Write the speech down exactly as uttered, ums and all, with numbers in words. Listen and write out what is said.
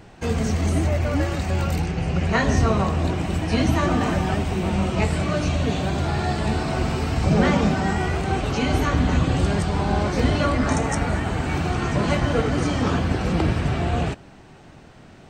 単勝じゅうさんばんひゃくごじゅうえん、ごまいじゅうさんばんじゅうよんばんごひゃくろくじゅうえん。